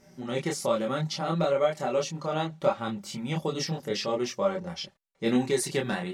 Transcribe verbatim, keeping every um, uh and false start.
اونایی که سالمن چند برابر تلاش میکنن تا هم تیمی خودشون فشار بهش وارد نشه. یعنی اون کسی که مریض